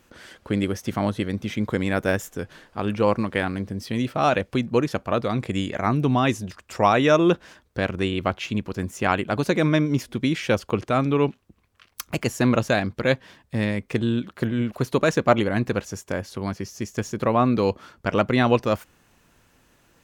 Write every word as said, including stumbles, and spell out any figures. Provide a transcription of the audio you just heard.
quindi questi famosi venticinquemila test al giorno che hanno intenzione di fare. E poi Boris ha parlato anche di randomized trial per dei vaccini potenziali. La cosa che a me mi stupisce ascoltandolo è che sembra sempre eh, che, l- che l- questo paese parli veramente per se stesso, come se si stesse trovando per la prima volta da